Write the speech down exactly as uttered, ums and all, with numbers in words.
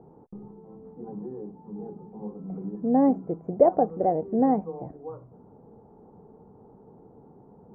Настя, тебя поздравит Настя.